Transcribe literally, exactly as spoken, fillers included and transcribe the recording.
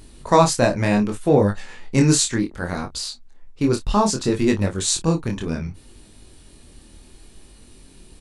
crossed that man before, in the street perhaps. He was positive he had never spoken to him.